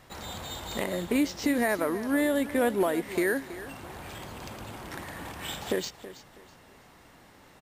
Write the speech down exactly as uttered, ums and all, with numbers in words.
And these two have a really good life here. There's, there's